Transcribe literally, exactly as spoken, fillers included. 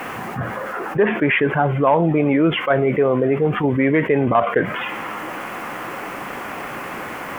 This species has long been used by Native Americans who weave it in baskets.